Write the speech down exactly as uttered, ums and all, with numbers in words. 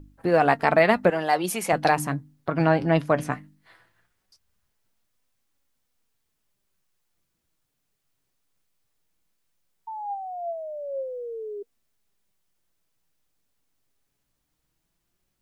rápido a la carrera, pero en la bici se atrasan porque no, hay- no hay fuerza.